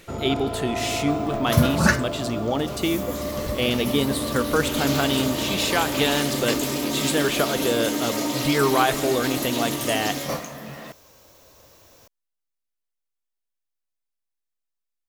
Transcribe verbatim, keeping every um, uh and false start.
Able to shoot with my niece as much as he wanted to. And again, this was her first time hunting. She shot guns, but she's never shot like a, a deer rifle or anything like that.